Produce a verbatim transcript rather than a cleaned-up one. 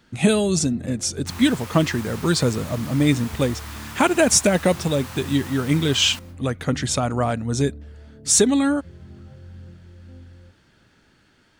hills, and it's it's beautiful country there. Bruce has an amazing place. How did that stack up to like the, your, your English like countryside riding? Was it similar?